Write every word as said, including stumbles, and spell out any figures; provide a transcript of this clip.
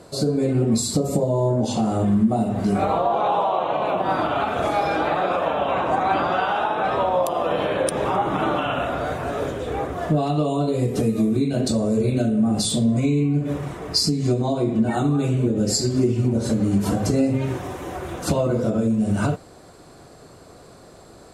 Mustafa Muhammad. وعلى آله الطيبين الطاهرين المعصومين سيما ابن عمه ووصيه وخليفته فارق بين الحق